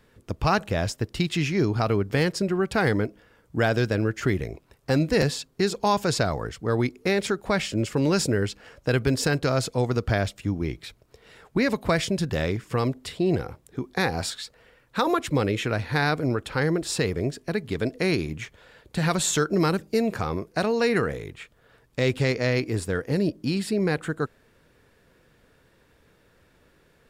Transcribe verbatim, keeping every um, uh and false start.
the podcast that teaches you how to advance into retirement rather than retreating. And this is Office Hours, where we answer questions from listeners that have been sent to us over the past few weeks. We have a question today from Tina, who asks, how much money should I have in retirement savings at a given age to have a certain amount of income at a later age? A K A, is there any easy metric or...